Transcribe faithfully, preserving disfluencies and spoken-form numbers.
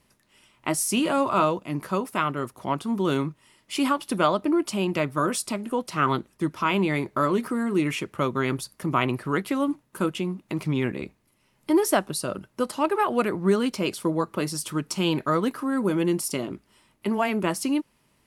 As C O O and co-founder of Quantum Bloom, she helps develop and retain diverse technical talent through pioneering early career leadership programs combining curriculum, coaching, and community. In this episode, they'll talk about what it really takes for workplaces to retain early career women in STEM and why investing in